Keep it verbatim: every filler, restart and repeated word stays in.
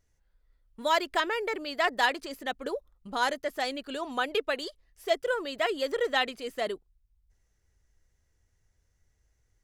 వారి కమాండర్ మీద దాడి చేసినప్పుడు భారత సైనికులు మండిపడి, శత్రువు మీద ఎదురుదాడి చేశారు.